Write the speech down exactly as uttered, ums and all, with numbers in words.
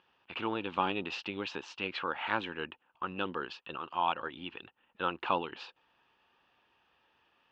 I could only divine and distinguish that stakes were hazarded on numbers and on odd or even, and on colors.